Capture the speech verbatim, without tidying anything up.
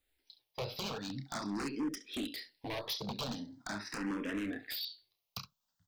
The theory of latent heat marks the beginning of thermodynamics.